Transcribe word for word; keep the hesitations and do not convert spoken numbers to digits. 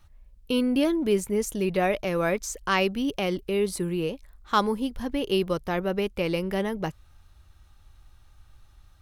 Indian business leader awards আই B L এৰ জুৰীয়ে সামূহিকভাৱে এই বঁটাৰ বাবে তেলেংগানাক বাছনি কৰিছে।